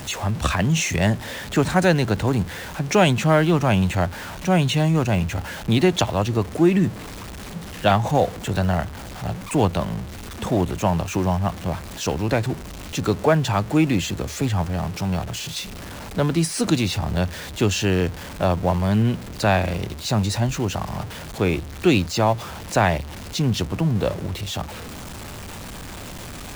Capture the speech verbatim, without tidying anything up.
喜欢盘旋，就是它在那个头顶，它转一圈又转一圈，转一圈又转一圈，你得找到这个规律，然后就在那儿啊坐等兔子撞到树桩上，对吧？守株待兔，这个观察规律是个非常非常重要的事情。那么第四个技巧呢，就是呃我们在相机参数上啊会对焦在静止不动的物体上。